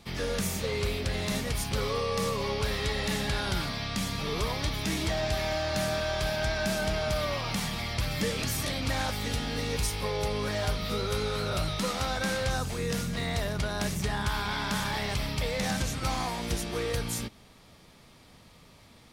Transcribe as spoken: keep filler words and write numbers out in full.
the same and it's flowing only for you. They say nothing lives forever, but our love will never die. And as long as we're